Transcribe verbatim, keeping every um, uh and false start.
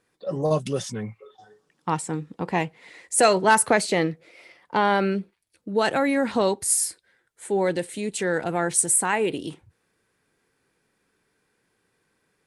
I loved listening. Awesome. Okay. So last question. Um, what are your hopes for the future of our society?